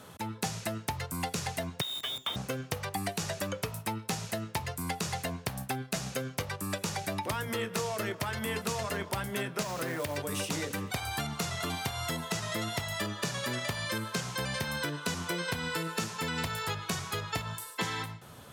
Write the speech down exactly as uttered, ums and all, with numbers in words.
Помидоры, помидоры, помидоры, овощи.